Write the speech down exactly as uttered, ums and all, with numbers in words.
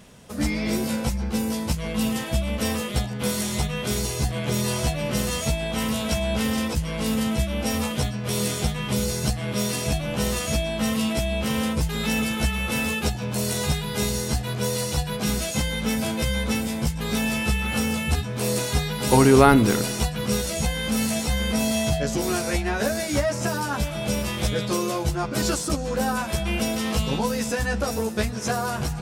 Oriolander. Es una reina de belleza, es toda una preciosura, como dicen esta propensa.